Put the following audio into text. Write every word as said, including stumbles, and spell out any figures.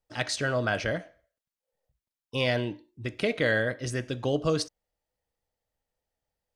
external measure. And the kicker is that the goalpost